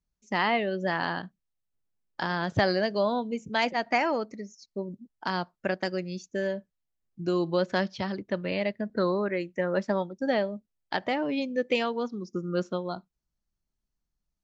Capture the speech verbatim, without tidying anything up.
Cyrus, a, a Selena Gomez, mas até outros, tipo, a protagonista do Boa Sorte Charlie também era cantora, então eu gostava muito dela. Até hoje ainda tem algumas músicas no meu celular.